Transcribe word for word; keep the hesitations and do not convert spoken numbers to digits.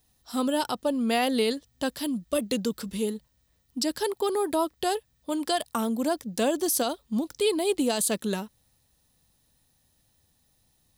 हमरा अपन माय लेल तखन बड्ड दुख भेल जखन कोनो डाक्टर हुनकर आँगुरक दर्दसँ मुक्ति नहि दिया सकलाह।